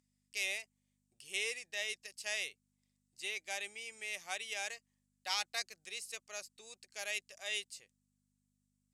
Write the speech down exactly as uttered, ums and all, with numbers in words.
के घेर दैत छै, जे गर्मी में हरियर टाटक दृश्य प्रस्तुत करैत अछि।